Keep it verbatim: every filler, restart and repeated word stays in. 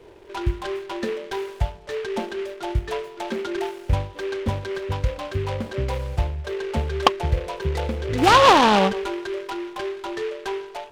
Yellow.